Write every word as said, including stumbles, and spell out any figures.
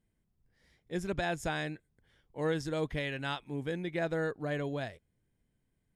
Is it a bad sign, or is it okay to not move in together right away?